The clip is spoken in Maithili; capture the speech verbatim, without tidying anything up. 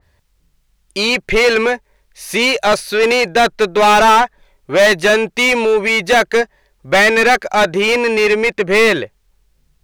ई फिल्म सी अश्विनी दत्त द्वारा वैजयन्ती मूवीजक बैनरक अधीन निर्मित भेल।